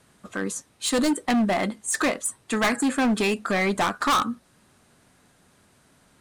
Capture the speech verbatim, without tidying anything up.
developers shouldn't embed scripts directly from jQuery dot com.